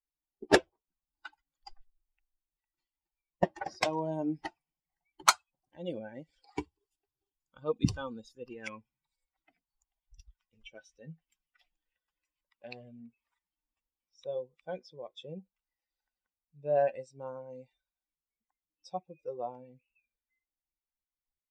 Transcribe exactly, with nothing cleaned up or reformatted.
So, um, anyway, I hope you found this video interesting. Um, so, thanks for watching. There is my top of the line